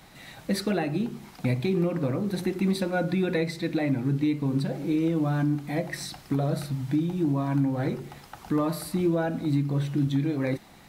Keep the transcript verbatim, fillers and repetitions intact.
यसको लागि यहाँ केही नोट गरौँ। जस्तै तिमीसँग दुईवटा स्ट्रेट लाइनहरू दिएको हुन्छ, ए वान x plus B one Y plus C one is equals to zero एउटा